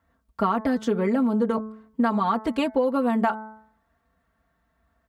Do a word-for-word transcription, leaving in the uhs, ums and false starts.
காட்டாற்று வெள்ளம் வந்துடும், நம்ம ஆத்துக்கே போக வேண்டாம்.